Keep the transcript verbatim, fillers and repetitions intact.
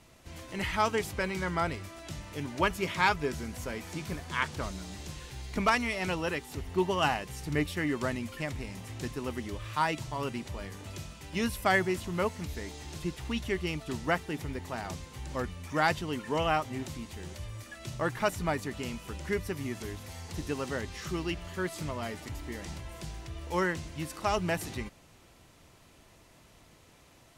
and how they're spending their money. And once you have those insights, you can act on them. Combine your analytics with Google Ads to make sure you're running campaigns that deliver you high-quality players. Use Firebase Remote Config to tweak your game directly from the cloud, or gradually roll out new features. Or customize your game for groups of users to deliver a truly personalized experience. Or use cloud messaging